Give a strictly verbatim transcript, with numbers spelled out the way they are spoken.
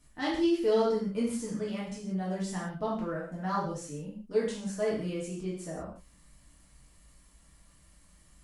And he filled and instantly emptied another sound bumper of the Malvoisie, lurching slightly as he did so.